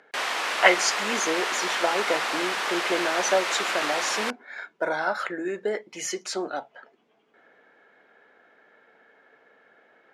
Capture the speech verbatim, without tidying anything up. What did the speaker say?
Als diese sich weigerten, den Plenarsaal zu verlassen, brach Löbe die Sitzung ab.